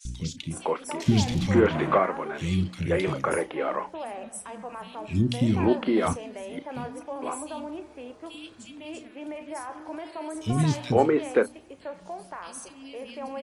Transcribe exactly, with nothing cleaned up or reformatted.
Koski, Kyösti Karvonen ja Ilkka Rekiaro. Lukija Omistettu